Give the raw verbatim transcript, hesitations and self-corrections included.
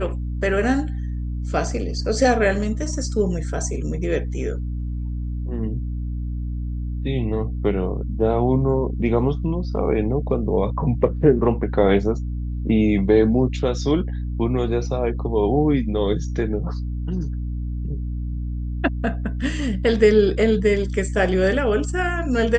pero eran fáciles. O sea, realmente este estuvo muy fácil, muy divertido. Mm, sí, no, pero ya uno, digamos, uno sabe, ¿no? Cuando va a comprar el rompecabezas y ve mucho azul, uno ya sabe como, uy, no, este no. El del, el del que salió de la bolsa, no el de